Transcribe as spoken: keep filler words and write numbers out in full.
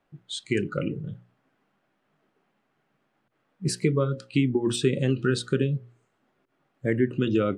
Scale कर लेना है। इसके बाद कीबोर्ड से एन प्रेस करें, एडिट में जाकर